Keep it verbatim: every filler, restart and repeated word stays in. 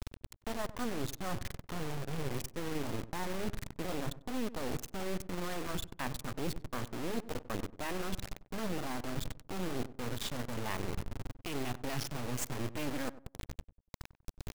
Pero con eso, en este mental de los treinta y seis nuevos arzobispos metropolitanos nombrados en el curso del año. En la plaza de San Pedro